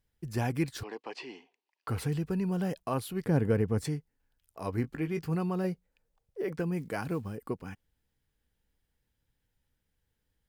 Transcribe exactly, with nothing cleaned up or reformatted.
जागिर छोडेपछि कसैले पनि मलाई अस्वीकार गरेपछि अभिप्रेरित हुन मलाई एकदमै गाह्रो भएको पाएँ।